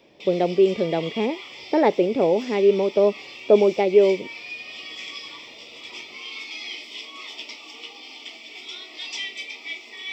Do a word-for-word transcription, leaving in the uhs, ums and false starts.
vận động viên thần đồng khác, đó là tuyển thủ Harimoto Tomokazu.